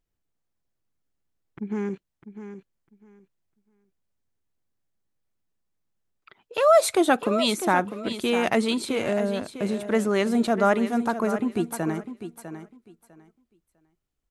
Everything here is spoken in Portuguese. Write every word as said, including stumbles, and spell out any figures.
Uhum, uhum, uhum. Eu acho que eu já Eu comi, acho que eu já sabe? comi, Porque a sabe? gente, Porque a eh, gente, a gente eh, a brasileiros, a gente gente adora brasileiros, a inventar gente coisa adora com inventar pizza, coisa né? com pizza, né?